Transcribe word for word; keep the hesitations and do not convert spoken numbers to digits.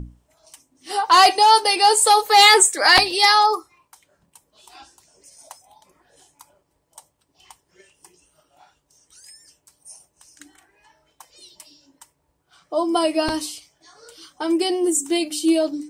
I know, they go so fast, right, yo? Oh my gosh. I'm getting this big shield.